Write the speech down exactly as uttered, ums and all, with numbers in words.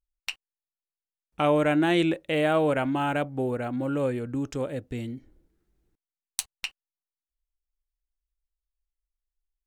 Aora Nile e aora ma rabora moloyo duto e piny.